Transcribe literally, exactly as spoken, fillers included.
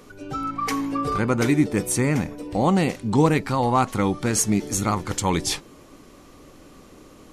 Treba da vidite cene, one gore kao vatra u pesmi Zdravka Čolića.